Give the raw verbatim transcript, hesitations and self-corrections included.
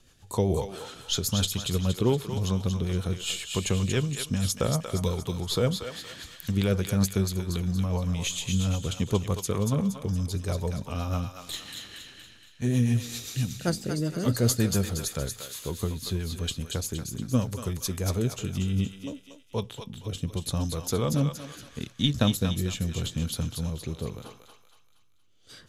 około szesnaście kilometrów. Można tam dojechać pociągiem z miasta albo autobusem. Vila de Cans to jest w ogóle mała mieścina właśnie pod Barceloną, pomiędzy Gawą a a Castelldefels, tak, w okolicy właśnie Castell, no w okolicy Gawy, czyli pod, właśnie pod całą Barceloną i, i tam znajduje się właśnie centrum outletowe.